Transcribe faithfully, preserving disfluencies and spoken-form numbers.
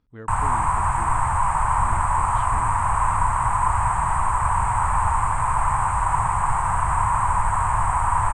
We are pulling for food, not for a swim.